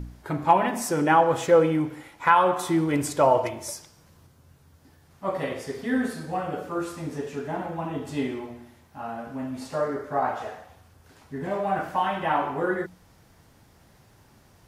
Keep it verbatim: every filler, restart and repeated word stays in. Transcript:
components, so now we'll show you how to install these. Okay, so here's one of the first things that you're going to want to do uh, when you start your project. You're going to want to find out where you're